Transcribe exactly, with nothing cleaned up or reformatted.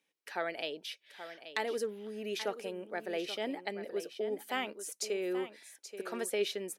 current age. Current age. And it was a really shocking a really revelation. Shocking and revelation. It was all thanks, was all to, thanks to the conversations